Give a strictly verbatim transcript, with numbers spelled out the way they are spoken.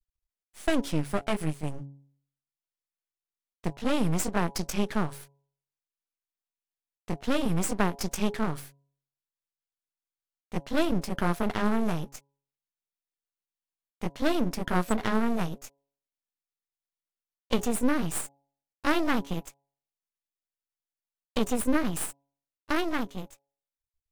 Thank you for everything. The plane is about to take off. The plane is about to take off. The plane took off an hour late. The plane took off an hour late. It is nice. I like it. It is nice. I like it.